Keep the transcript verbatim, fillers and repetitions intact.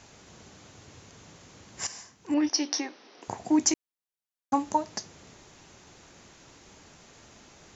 мультики кукутики компот